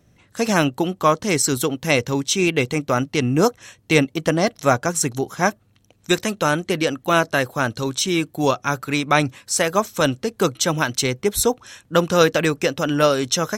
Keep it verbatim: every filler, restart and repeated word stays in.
Khách hàng cũng có thể sử dụng thẻ thấu chi để thanh toán tiền nước, tiền Internet và các dịch vụ khác. Việc thanh toán tiền điện qua tài khoản thấu chi của Agribank sẽ góp phần tích cực trong hạn chế tiếp xúc, đồng thời tạo điều kiện thuận lợi cho khách